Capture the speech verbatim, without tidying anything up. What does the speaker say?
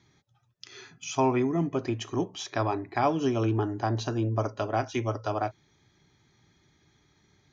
Sol viure en petits grups, cavant caus i alimentant-se d'invertebrats i vertebrats.